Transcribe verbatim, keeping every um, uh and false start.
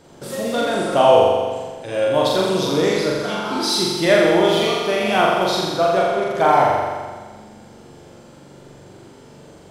Fundamental. É, nós temos leis aqui que sequer hoje tem a possibilidade de aplicar.